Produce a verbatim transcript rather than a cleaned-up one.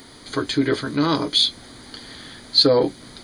for two different knobs. So